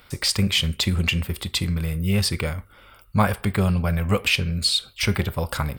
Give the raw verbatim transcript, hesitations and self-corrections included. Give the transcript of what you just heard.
extinction two hundred fifty-two million years ago might have begun when eruptions triggered a volcanic